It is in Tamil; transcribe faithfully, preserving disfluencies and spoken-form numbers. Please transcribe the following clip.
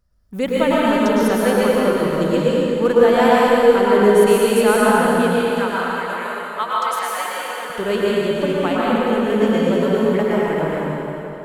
விற்பனை மற்றும் சந்தைப்படுத்துவதில் ஒரு தயாரிப்பு அல்லது சேவை சார்ந்த அவற்றை சந்தைப்படுத்தும் துறையை எப்படி பயன்படுத்துகிறது என்பதும் விளக்கப்படும்.